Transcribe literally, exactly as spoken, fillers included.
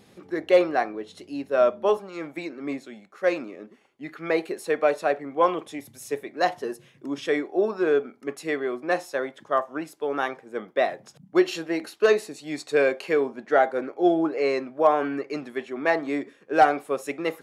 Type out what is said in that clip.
the game language to either Bosnian, Vietnamese, or Ukrainian, you can make it so by typing one or two specific letters, it will show you all the materials necessary to craft respawn anchors and beds, which are the explosives used to kill the dragon, all in one individual menu, allowing for significant